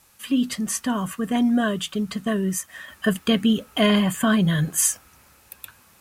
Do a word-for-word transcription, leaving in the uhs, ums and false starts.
Fleet and staff were then merged into those of Debbie Air Finance.